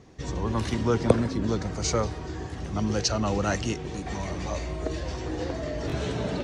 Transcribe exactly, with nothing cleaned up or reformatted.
So we're gonna keep looking. I'm gonna keep looking for sure. And I'm gonna let y'all know what I get.